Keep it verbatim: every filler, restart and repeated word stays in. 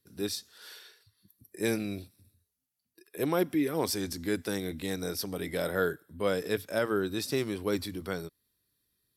This and it might be. I don't say it's a good thing again that somebody got hurt, but if ever, this team is way too dependent.